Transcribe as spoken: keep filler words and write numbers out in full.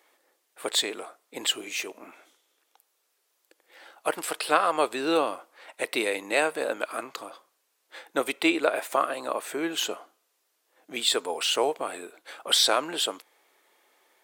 fortæller intuitionen. Og den forklarer mig videre, at det er i nærværet med andre, når vi deler erfaringer og følelser, viser vores sårbarhed og samles om